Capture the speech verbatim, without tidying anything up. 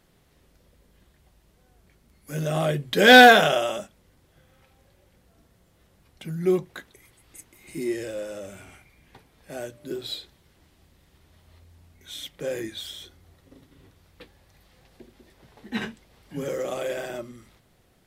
when I dare to look here at this space where I am